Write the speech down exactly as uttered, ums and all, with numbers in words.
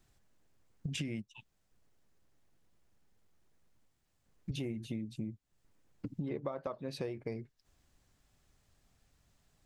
जी, जी। जी, जी, जी। ये बात आपने सही कही।